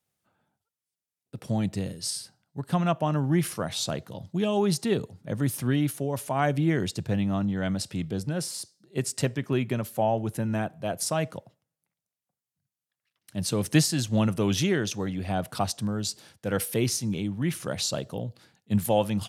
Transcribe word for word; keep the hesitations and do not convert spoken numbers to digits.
The point is, we're coming up on a refresh cycle. We always do. Every three, four, five years, depending on your M S P business, it's typically going to fall within that, that cycle. And so if this is one of those years where you have customers that are facing a refresh cycle involving